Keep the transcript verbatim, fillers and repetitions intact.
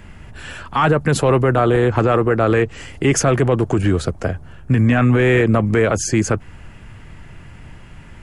आज आपने सौ रुपए डाले, हजार रुपए डाले, एक साल के बाद वो कुछ भी हो सकता है। निन्यानवे, नब्बे, अस्सी, सत्तर